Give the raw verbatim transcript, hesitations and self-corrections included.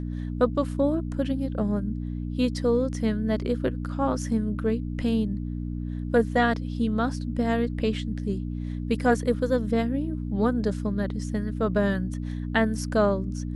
But before putting it on, he told him that it would cause him great pain, but that he must bear it patiently, because it was a very wonderful medicine for burns and scalds,